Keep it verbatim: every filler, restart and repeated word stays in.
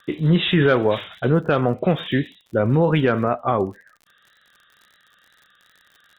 Et Nishizawa a notamment conçu la Moriyama House.